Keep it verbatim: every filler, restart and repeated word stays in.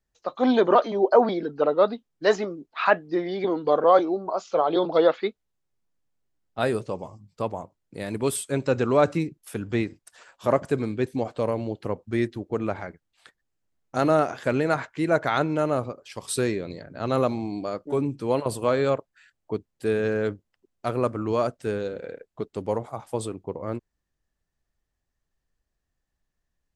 يستقل برايه قوي للدرجه دي؟ لازم حد يجي من براه يقوم مأثر عليه ومغير فيه؟ ايوه طبعا طبعا. يعني بص، انت دلوقتي في البيت، خرجت من بيت محترم وتربيت وكل حاجه. انا خليني احكي لك عن انا شخصيا. يعني انا لما كنت وانا صغير كنت آه، اغلب الوقت آه، كنت بروح احفظ القرآن.